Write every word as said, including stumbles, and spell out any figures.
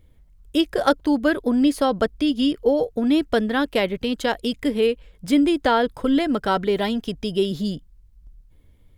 इक अक्तूबर उन्नी सौ बत्ती गी ओह् उ'नें पंदरां कैडटें चा इक हे जिं'दी ताल खु'ल्ले मकाबले राहें कीती गेई ही।